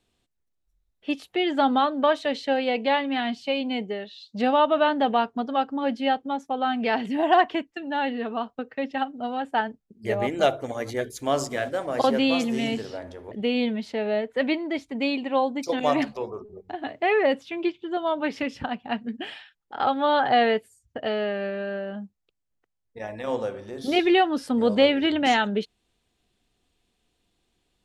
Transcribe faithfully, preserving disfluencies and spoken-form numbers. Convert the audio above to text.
Hiçbir zaman baş aşağıya gelmeyen şey nedir? Cevaba ben de bakmadım. Aklıma Hacı Yatmaz falan geldi. Merak ettim ne acaba? Bakacağım ama sen Ya benim de cevapla. aklıma Hacı Yatmaz geldi ama Hacı O Yatmaz değildir değilmiş. bence bu. Değilmiş, evet. E, Benim de işte değildir olduğu için Çok öyle bir... mantıklı olurdu. Evet, çünkü hiçbir zaman baş aşağı gelmedim. Ama evet. eee, Yani ne Ne olabilir? biliyor musun, Ne bu olabilir? devrilmeyen bir